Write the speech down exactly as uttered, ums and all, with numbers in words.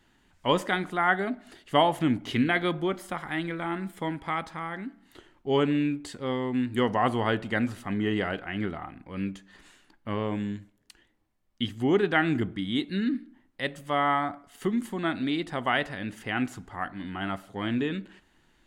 Ausgangslage, ich war auf einem Kindergeburtstag eingeladen vor ein paar Tagen und ähm, ja, war so halt die ganze Familie halt eingeladen. Und ähm, ich wurde dann gebeten, etwa fünfhundert Meter weiter entfernt zu parken mit meiner Freundin.